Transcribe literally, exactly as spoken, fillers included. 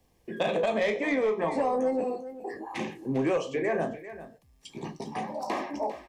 मैं क्यों यूरोप जाऊंगा? मुझे ऑस्ट्रेलिया जाना है।